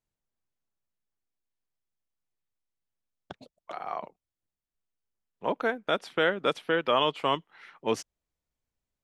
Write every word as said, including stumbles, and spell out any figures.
Wow. Okay, that's fair. That's fair. Donald Trump.